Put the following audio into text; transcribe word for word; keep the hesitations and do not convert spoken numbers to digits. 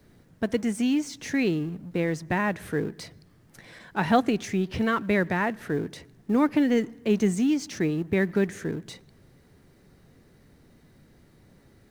But the diseased tree bears bad fruit. A healthy tree cannot bear bad fruit, nor can a diseased tree bear good fruit.